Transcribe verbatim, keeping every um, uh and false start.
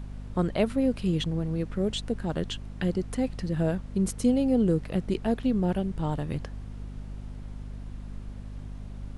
On every occasion when we approached the cottage, I detected her in stealing a look at the ugly modern part of it.